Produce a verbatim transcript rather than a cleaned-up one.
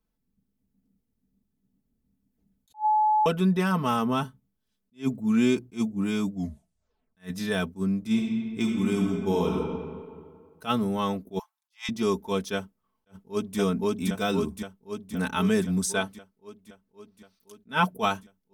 Ụfọdụ ndị ama ama na-egwuri egwuregwu Naịjirịa bụ ndị egwuregwu bọọlụ: Kanu Nwankwo, J J Okocha, Odion Ighalo na Ahmed Musa. Nakwa